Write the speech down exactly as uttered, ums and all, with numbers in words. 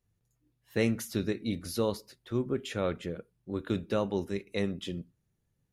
Thanks to the exhaust turbocharger, we could double the engine.